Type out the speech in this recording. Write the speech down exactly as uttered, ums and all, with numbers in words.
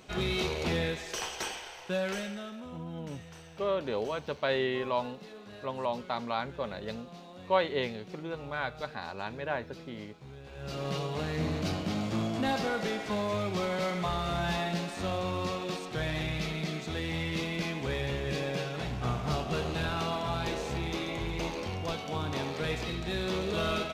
ก็เดี๋ยวว่าจะไปลองลองลองตามร้านก่อนอ่ะยังก้อยเองก็เรื่องมากก็หาร้านไม่ได้สักที